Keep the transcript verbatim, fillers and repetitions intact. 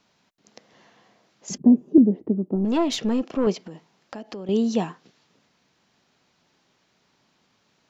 Спасибо, что выполняешь мои просьбы, которые я